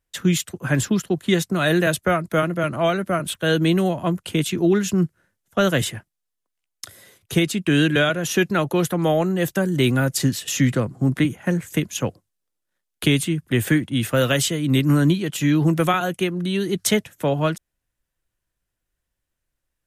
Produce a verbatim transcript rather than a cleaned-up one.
hustru, hans hustru Kirsten og alle deres børn, børnebørn og oldebørn skrevet mindeord om Ketty Olesen, Fredericia. Ketty døde lørdag syttende august om morgenen efter længere tids sygdom. Hun blev halvfems år. Ketty blev født i Fredericia i nitten niogtyve. Hun bevarede gennem livet et tæt forhold